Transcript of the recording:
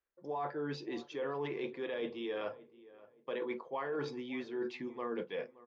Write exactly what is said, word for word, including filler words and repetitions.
blockers is generally a good idea, but it requires the user to learn a bit.